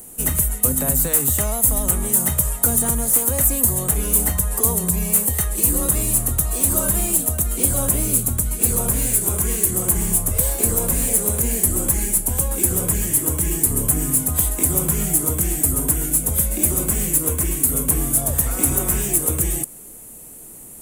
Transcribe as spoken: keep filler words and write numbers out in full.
But I say sure for me, cause I know say waiting go be, go be, it go be, it go be, it go be, it go be, it go be, it go be, it go be, it go be, it go be, it go be, it go be, it go be, it go be, it go be, it go be, it go be, it go be, it go be, it go be, it go be.